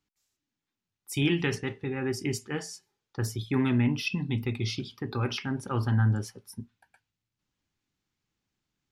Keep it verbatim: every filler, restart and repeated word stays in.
Ziel des Wettbewerbes ist es, dass sich junge Menschen mit der Geschichte Deutschlands auseinandersetzen.